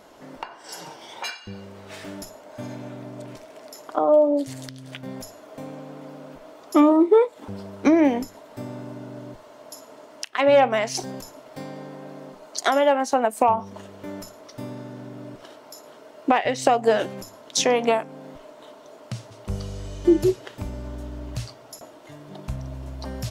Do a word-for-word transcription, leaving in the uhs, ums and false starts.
Oh. Mm-hmm. Mm. I made a mess. I made a mess on the floor. But it's so good. It's really good. Mm-hmm.